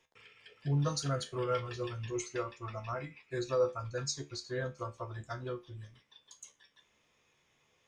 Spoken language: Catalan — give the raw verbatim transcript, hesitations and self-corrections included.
Un dels grans problemes de la indústria del programari és la dependència que es crea entre el fabricant i el client.